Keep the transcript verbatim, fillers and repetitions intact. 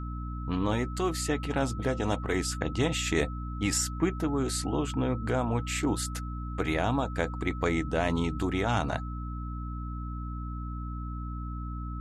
Но и то, всякий раз глядя на происходящее, испытываю сложную гамму чувств, прямо как при поедании дуриана.